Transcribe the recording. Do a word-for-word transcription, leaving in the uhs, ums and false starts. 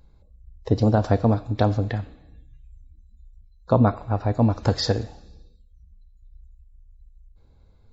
thì chúng ta phải có mặt một trăm phần trăm. Có mặt và phải có mặt thật sự.